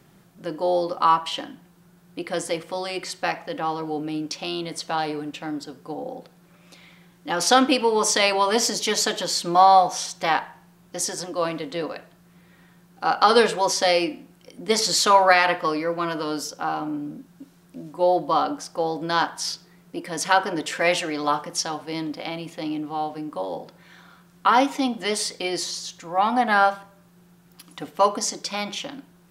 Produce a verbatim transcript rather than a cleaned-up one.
the gold option because they fully expect the dollar will maintain its value in terms of gold. Now, some people will say, well, this is just such a small step. This isn't going to do it. Uh, others will say, this is so radical. You're one of those um, gold bugs, gold nuts, because how can the Treasury lock itself into anything involving gold? I think this is strong enough to focus attention